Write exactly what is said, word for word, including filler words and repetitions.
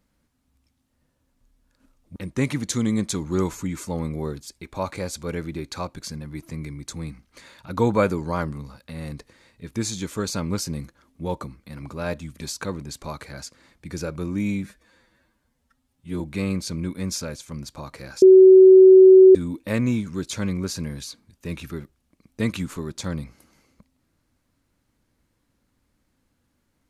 And thank you for tuning into Real Free Flowing Words, a podcast about everyday topics and everything in between. I go by the Rhyme Ruler, and if this is your first time listening, welcome, and I'm glad you've discovered this podcast because I believe you'll gain some new insights from this podcast. To any returning listeners, thank you for thank you for returning.